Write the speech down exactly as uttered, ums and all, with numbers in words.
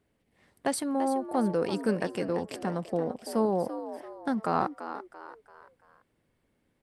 私も今度行くんだけど、北の方。そう。なんか、